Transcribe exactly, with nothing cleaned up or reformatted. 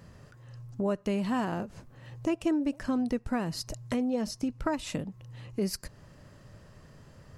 what they have, they can become depressed. And yes, depression is